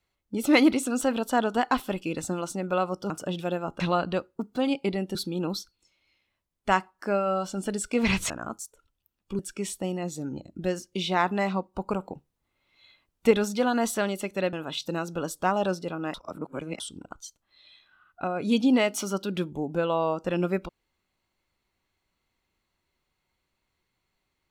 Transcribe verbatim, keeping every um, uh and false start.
Nicméně, když jsem se vracela do té Afriky, kde jsem vlastně byla od toho až dvacet devět, do úplně identitus minus, tak uh, jsem se vždycky vracela plucky stejné země, bez žádného pokroku. Ty rozdělané silnice, které byly ve čtrnáct, byly stále rozdělané a v roku osmnáct. Uh, jediné, co za tu dobu bylo tedy nově